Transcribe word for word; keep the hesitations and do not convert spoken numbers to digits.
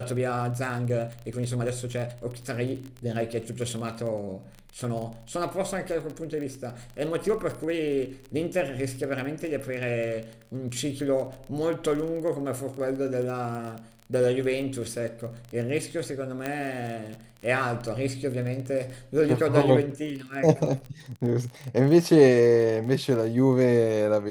via Zhang e quindi insomma adesso c'è Octree, direi che tutto sommato sono, sono a posto anche da quel punto di vista. È il motivo per cui l'Inter rischia veramente di aprire un ciclo molto lungo come fu quello della, della Juventus, ecco. Il rischio secondo me è alto, il rischio ovviamente lo dico da juventino, ecco. E invece, invece la Juve la